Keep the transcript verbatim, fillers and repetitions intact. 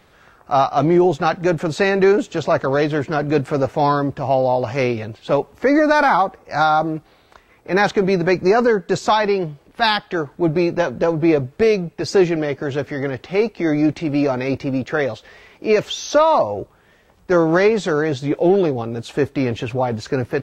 Uh, a mule's not good for the sand dunes, just like a razor's not good for the farm to haul all the hay in. So figure that out, um, and that's going to be the big, the other deciding factor would be that that would be a big decision makers if you're going to take your U T V on A T V trails. If so, the razor is the only one that's fifty inches wide that's going to fit